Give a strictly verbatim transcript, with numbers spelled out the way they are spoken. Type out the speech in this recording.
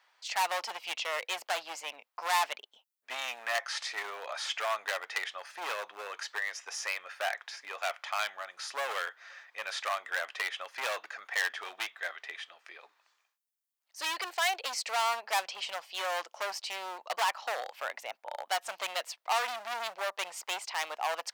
Travel to the future is by using gravity. Being next to a strong gravitational field will experience the same effect. You'll have time running slower in a strong gravitational field compared to a weak gravitational field. So you can find a strong gravitational field close to a black hole, for example. That's something that's already really warping space-time with all of its